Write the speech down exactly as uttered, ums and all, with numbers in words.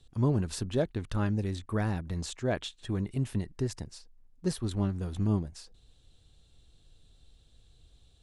a moment of subjective time that is grabbed and stretched to an infinite distance. This was one of those moments.